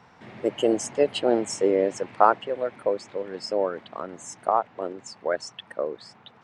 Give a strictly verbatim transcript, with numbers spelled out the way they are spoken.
The constituency is a popular coastal resort on Scotland's west coast.